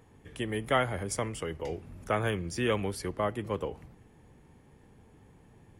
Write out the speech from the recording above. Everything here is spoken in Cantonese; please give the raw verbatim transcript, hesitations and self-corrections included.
結美街係喺深水埗，但係唔知有冇小巴經嗰度。